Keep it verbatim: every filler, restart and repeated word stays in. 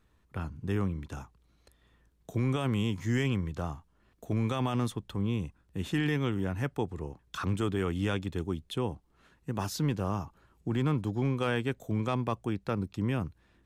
란 내용입니다. 공감이 유행입니다. 공감하는 소통이 힐링을 위한 해법으로 강조되어 이야기되고 있죠. 예, 맞습니다. 우리는 누군가에게 공감받고 있다 느끼면